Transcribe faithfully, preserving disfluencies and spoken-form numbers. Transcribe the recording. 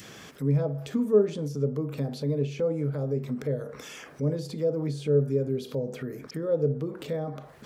We have two versions of the boot camp, so I'm going to show you how they compare. One is Together We Serve, the other is Fold three. Here are the boot camp